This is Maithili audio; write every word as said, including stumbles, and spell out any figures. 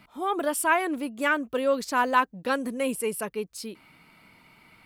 हम रसायन विज्ञान प्रयोगशालाक गन्ध नहि सहि सकैत छी।